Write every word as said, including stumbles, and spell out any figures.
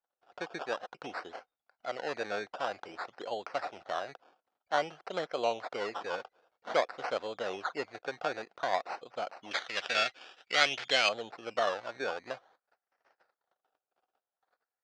to cut to pieces, an ordinary timepiece of the old-fashioned kind, and, to make a long story short, shot for several days with the component parts of that useful affair rammed down into the barrel of the ordnance.